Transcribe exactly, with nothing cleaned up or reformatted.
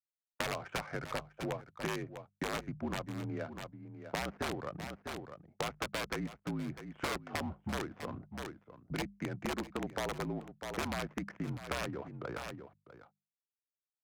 Shaher-kakkua, tee ja lasi punaviiniä, vaan seurani, seurani. Vastapäätä istui Shortham Morrison, Morrison, brittien tiedustelupalvelu M I sixin pääjohtaja.